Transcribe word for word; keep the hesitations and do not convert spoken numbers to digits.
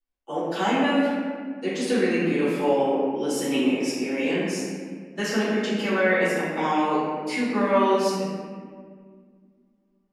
Oh, kind of. They're just a really beautiful listening experience. This one in particular is about two girls